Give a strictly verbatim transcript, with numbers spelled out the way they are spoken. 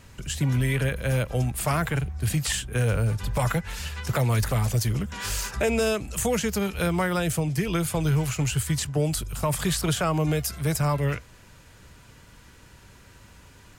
stimuleren uh, om vaker de fiets uh, te pakken. Dat kan nooit kwaad natuurlijk. En uh, voorzitter uh, Marjolein van Dille van de Hilversumse Fietsbond gaf gisteren samen met wethouder